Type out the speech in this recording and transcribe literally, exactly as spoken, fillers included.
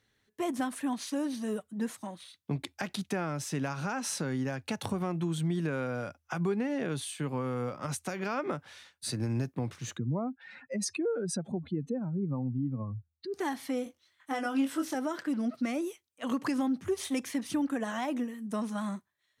Pets influenceuses de France. Donc Akita, c'est la race. Il a quatre-vingt-douze mille euh, abonnés sur euh, Instagram. C'est nettement plus que moi. Est-ce que sa propriétaire arrive à en vivre ? Tout à fait. Alors il faut savoir que donc May représente plus l'exception que la règle dans un